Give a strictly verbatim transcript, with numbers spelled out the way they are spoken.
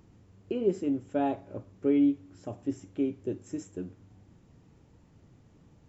it is in fact a pretty sophisticated system